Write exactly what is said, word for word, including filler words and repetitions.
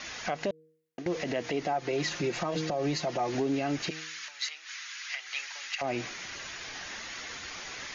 After a look at the database, we found stories about Gunyang Ching and Ding Kun Choi.